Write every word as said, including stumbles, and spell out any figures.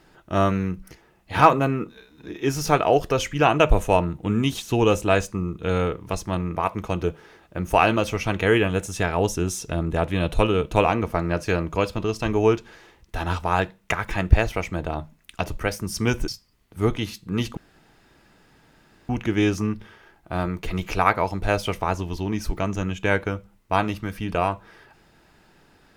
Ähm, ja, und dann ist es halt auch, dass Spieler underperformen und nicht so das leisten, äh, was man warten konnte. Ähm, vor allem, als Rashan Gary dann letztes Jahr raus ist, ähm, der hat wieder eine tolle, toll angefangen. Der hat sich einen Kreuzbandriss dann geholt. Danach war halt gar kein Pass-Rush mehr da. Also Preston Smith ist wirklich nicht gut gewesen. Ähm, Kenny Clark auch im Pass-Rush war sowieso nicht so ganz seine Stärke. War nicht mehr viel da.